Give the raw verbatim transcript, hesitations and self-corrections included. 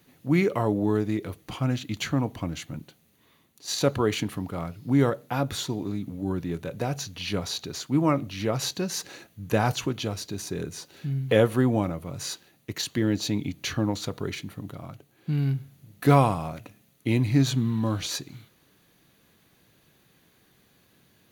We are worthy of punish, eternal punishment, separation from God. We are absolutely worthy of that. That's justice. We want justice. That's what justice is. Mm. Every one of us experiencing eternal separation from God. Mm. God, in his mercy,